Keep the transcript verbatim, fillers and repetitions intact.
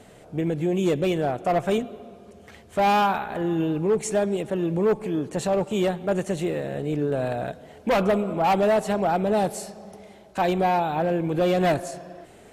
بالمديونية بين طرفين، فالبنوك الإسلامية فالبنوك التشاركية بدأت يعني معظم معاملاتها معاملات قائمة على المداينات،